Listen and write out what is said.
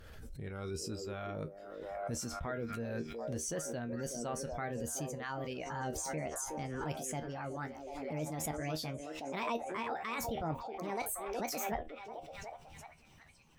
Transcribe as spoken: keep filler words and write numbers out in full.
You know, this is uh, this is part of the the system, and this is also part of the seasonality of spirits. And like you said, we are one. There is no separation. And I I, I ask people, you know, let's let's just.